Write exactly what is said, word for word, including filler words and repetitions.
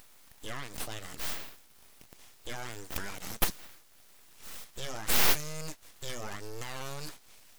You're important. You're important. You are seen, you are known,